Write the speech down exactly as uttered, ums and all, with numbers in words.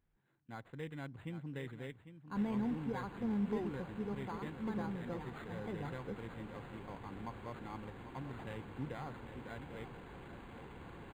Na het verleden, naar het begin van deze week... Aan mijn ontjaagde en boze filosof, maar dan is dat dezelfde president als die al aan de macht was, namelijk van andere zij Boeddha, als het goed uitspreekt.